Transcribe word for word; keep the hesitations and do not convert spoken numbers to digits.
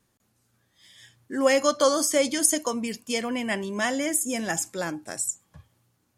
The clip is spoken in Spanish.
Luego todos ellos se convirtieron en animales y en las plantas.